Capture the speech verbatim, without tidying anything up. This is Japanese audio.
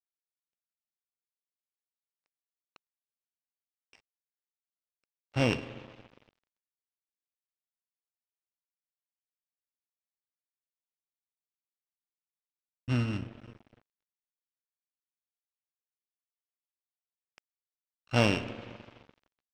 Hey.うん。はい。